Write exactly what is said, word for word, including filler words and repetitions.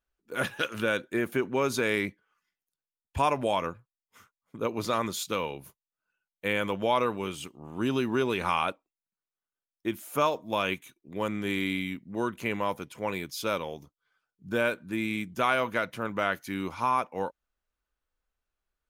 that if it was a pot of water that was on the stove and the water was really, really hot, it felt like when the word came out that twenty had settled, that the dial got turned back to hot or